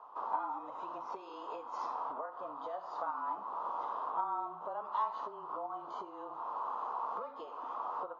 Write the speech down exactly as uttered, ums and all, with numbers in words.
Um, if you can see, it's working just fine. Um, but I'm actually going to brick it for the